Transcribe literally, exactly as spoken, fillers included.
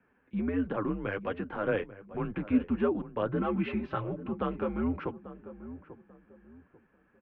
Email धाडून मेळपाचे थाराय म्हणटकीर तुज्या उत्पादनाविशीं सांगूंक तूं तांकां मेळूंक शकता।